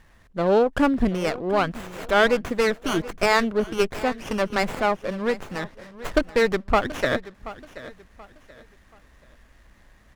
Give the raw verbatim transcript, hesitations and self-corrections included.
The whole company at once started to their feet, and, with the exception of myself and Ritzner, took their departure.